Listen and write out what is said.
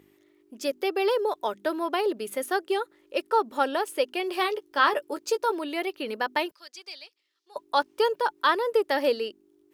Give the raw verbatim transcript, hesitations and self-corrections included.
ଯେତେବେଳେ ମୋ ଅଟୋମୋବାଇଲ୍ ବିଶେଷଜ୍ଞ ଏକ ଭଲ ସେକେଣ୍ଡ ହ୍ୟାଣ୍ଡ୍ କାର୍ ଉଚିତ ମୂଲ୍ୟରେ କିଣିବା ପାଇଁ ଖୋଜିଦେଲେ, ମୁଁ ଅତ୍ୟନ୍ତ ଆନନ୍ଦିତ ହେଲି।